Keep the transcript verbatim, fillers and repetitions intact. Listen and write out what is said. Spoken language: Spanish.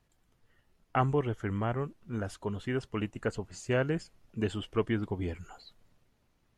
Ambos reafirmaron las conocidas políticas oficiales de sus propios gobiernos.